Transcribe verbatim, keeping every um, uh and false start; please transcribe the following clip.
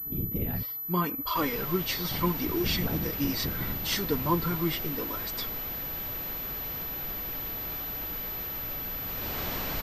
My empire reaches from the ocean in the east to the mountain ridge in the west.